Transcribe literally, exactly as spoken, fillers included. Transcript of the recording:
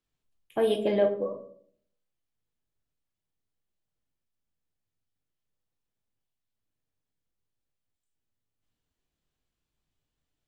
Oye, qué loco.